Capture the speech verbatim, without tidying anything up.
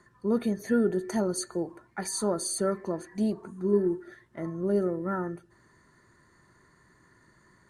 Looking through the telescope, I saw a circle of deep blue and little round